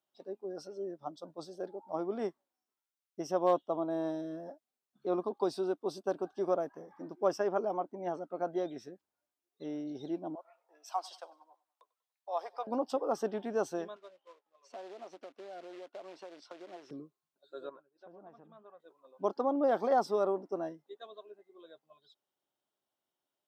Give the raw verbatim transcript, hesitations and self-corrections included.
সেটাই কৈ আছে যে ফাংচন পঁচিছ তাৰিখত নহয় বুলি হিচাপত তাৰমানে এওঁলোকক কৈছোঁ যে পঁচিছ তাৰিখত কি কৰাইতে কিন্তু পইচা ইফালে আমাৰ তিনি হাজাৰ টকা দিয়া গৈছে এই হেৰি নামত সাউন্ড সিস্টেমৰ নামত অ শিক্ষক গুণোৎসৱত আছে ডিউটিত আছে চাৰিজন আছে তাতে আৰু ইয়াতে আমি চাৰি ছয়জন আহিছিলোঁ বৰ্তমান মই একলাই আছো আৰু তো নাই কেইটা বজালৈ থাকিব লাগে আপোনালোকে